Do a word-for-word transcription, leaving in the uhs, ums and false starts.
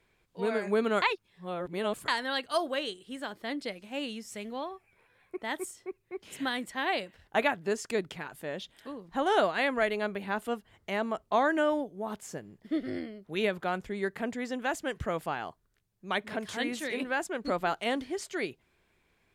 Or, women, women are, hey. are, you know. Yeah, and they're like, oh, wait, he's authentic. Hey, you single? That's, that's my type. I got this good catfish. Ooh. Hello, I am writing on behalf of M. Arno Watson. We have gone through your country's investment profile. My, my country's country. investment profile and history.